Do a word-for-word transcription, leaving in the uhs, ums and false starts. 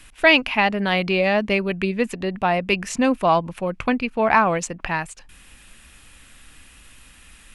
Frank had an idea they would be visited by a big snowfall before twenty-four hours had passed.